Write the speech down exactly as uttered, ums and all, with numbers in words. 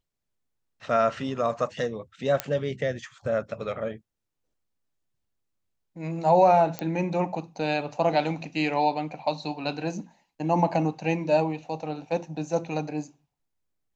ففي لقطات حلوه. في افلام ايه تاني شفتها انت قريب؟ مم، هو الفيلمين دول كنت بتفرج عليهم كتير، هو بنك الحظ وولاد رزق، لان هم كانوا ترند قوي الفتره اللي فاتت، بالذات ولاد رزق.